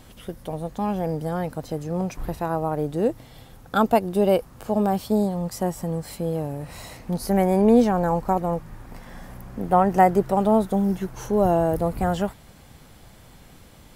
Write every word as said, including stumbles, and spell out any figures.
parce que de temps en temps j'aime bien, et quand il y a du monde je préfère avoir les deux. Un pack de lait pour ma fille, donc ça, ça nous fait euh, une semaine et demie. J'en ai encore dans, dans la dépendance, donc du coup euh, dans quinze jours.